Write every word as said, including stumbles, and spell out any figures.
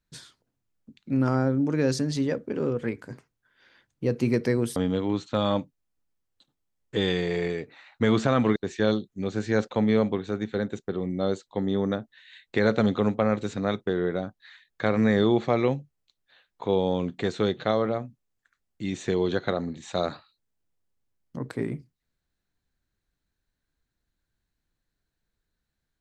Una hamburguesa sencilla, pero rica. ¿Y a ti qué te A gusta? mí me gusta, eh, me gusta la hamburguesa especial. No sé si has comido hamburguesas diferentes, pero una vez comí una que era también con un pan artesanal, pero era carne de búfalo con queso de cabra y cebolla caramelizada. Ok.